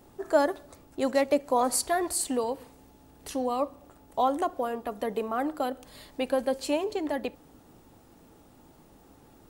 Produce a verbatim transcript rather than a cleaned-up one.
curve, you get a constant slope throughout all the point of the demand curve, because the change in the